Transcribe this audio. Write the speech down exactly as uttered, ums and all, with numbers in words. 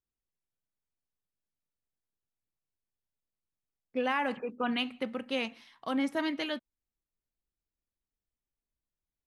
Claro, que conecte, porque honestamente lo